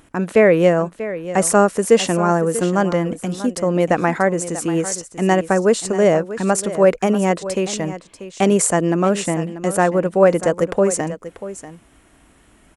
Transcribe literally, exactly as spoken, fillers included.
I'm very ill. very ill. I saw a physician saw while I was in London, was in and he London, told me that my heart is diseased, and that if I wish to live, I must avoid any agitation, any sudden emotion, as I would avoid a deadly poison.